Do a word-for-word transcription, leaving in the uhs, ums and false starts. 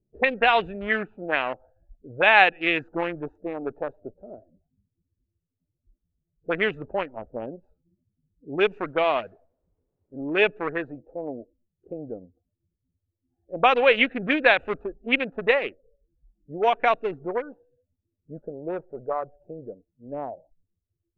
ten thousand years from now, that is going to stand the test of time. But here's the point, my friends. Live for God and live for His eternal kingdom. And by the way, you can do that for t- even today. You walk out those doors, you can live for God's kingdom now.